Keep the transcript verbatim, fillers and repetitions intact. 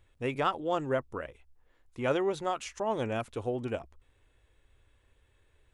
They got one rep ray. The other was not strong enough to hold it up.